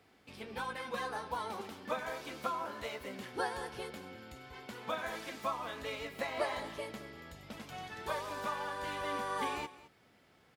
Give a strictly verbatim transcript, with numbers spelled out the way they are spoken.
You know damn well I won't. Working for a living. Working. Working for a living. Working. Working for a living.